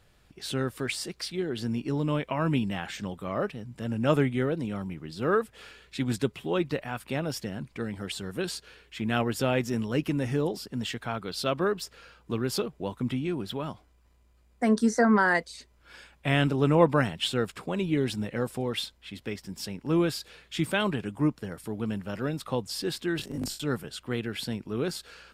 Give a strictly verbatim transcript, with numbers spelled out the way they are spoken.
He served for six years in the Illinois Army National Guard and then another year in the Army Reserve. She was deployed to Afghanistan during her service. She now resides in Lake in the Hills in the Chicago suburbs. Larissa, welcome to you as well. Thank you so much. And Lenore Branch served twenty years in the Air Force. She's based in Saint Louis. She founded a group there for women veterans called Sisters in Service, Greater Saint Louis.